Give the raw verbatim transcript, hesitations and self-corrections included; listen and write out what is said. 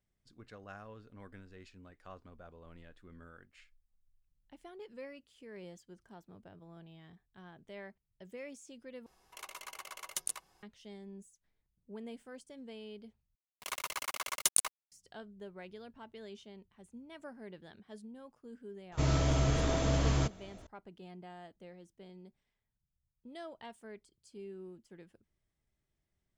which allows an organization like Cosmo Babylonia to emerge? I found it very curious with Cosmo Babylonia. Uh, they're a very secretive actions. When they first invade, most of the regular population has never heard of them, has no clue who they are. Advanced propaganda. There has been no effort to sort of